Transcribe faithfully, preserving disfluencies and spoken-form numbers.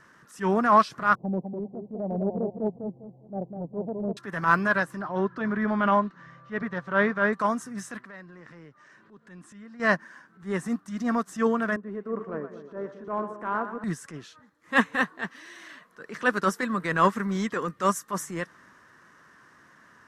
ansprechen, muss man bei den Männern sind Auto im Raum umeinander. Hier bei den Frauen ganz außergewöhnliche Utensilien. Wie sind deine Emotionen, wenn du hier durchläufst? Steigst du da das Geld, das du uns gibst? Ich glaube, das will man genau vermeiden und das passiert